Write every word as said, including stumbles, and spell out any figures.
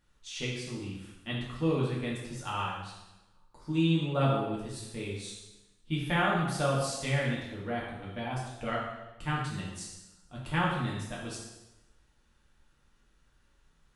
shakes the leaf, and closed against his eyes, clean level with his face. He found himself staring into the wreck of a vast dark countenance, a countenance that was